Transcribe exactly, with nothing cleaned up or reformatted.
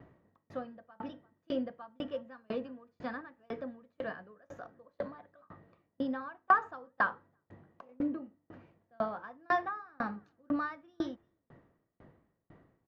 So இந்த public இந்த public exam எழுதி முடிச்சிட்டேன்னா நான் டுவெல்த்தை முடிச்சிடுவேன், அதோட சந்தோஷமா இருக்கலாம். நீ நார்த்தா சவுத்தா ரெண்டும். ஸோ அதனால தான் ஒரு மாதிரி